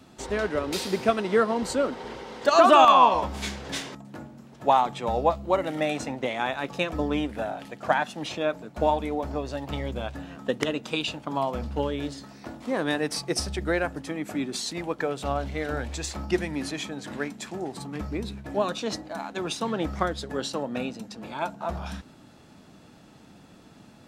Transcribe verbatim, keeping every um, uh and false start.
Snare drum. This will be coming to your home soon. Dozo! Wow, Joel, what, what an amazing day. I, I can't believe the, the craftsmanship, the quality of what goes in here, the, the dedication from all the employees. Yeah, man, it's, it's such a great opportunity for you to see what goes on here and just giving musicians great tools to make music. Well, it's just, uh, there were so many parts that were so amazing to me. I, I,